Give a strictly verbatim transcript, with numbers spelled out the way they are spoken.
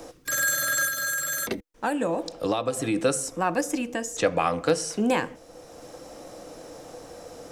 Alio. Labas rytas. Labas rytas. Čia bankas? Ne.